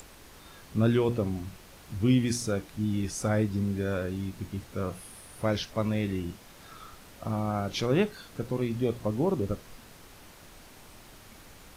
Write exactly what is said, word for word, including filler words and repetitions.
налетом вывесок и сайдинга и каких-то фальш-панелей. А человек, который идет по городу, это